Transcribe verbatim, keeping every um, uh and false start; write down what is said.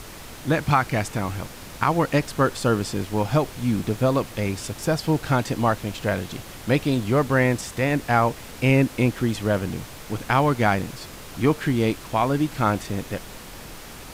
Let Podcast Town help. Our expert services will help you develop a successful content marketing strategy, making your brand stand out and increase revenue. With our guidance, you'll create quality content that